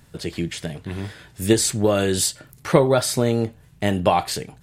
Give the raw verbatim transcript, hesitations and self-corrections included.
That's a huge thing. Mm-hmm. This was pro wrestling and boxing.